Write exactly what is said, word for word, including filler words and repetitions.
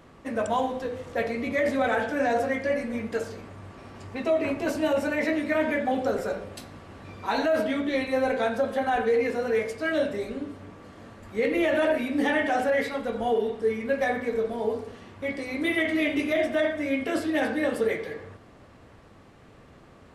in the mouth that indicates your ulcer is ulcerated in the intestine. Without intestinal ulceration, you cannot get mouth ulcer. Unless due to any other consumption or various other external thing, any other inherent ulceration of the mouth, the inner cavity of the mouth, it immediately indicates that the intestine has been ulcerated.